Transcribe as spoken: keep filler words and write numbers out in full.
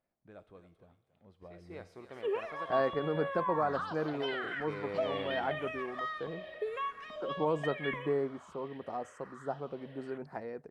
della tua vita, o sbaglio? Sì, sì, assolutamente. È una cosa che... آه كانوا اتفقوا على سيناريو مسبق ان هم يعجبوا يومك، فاهم؟ موظف متضايق، السواق متعصب، الزحمه بقت جزء من حياتك.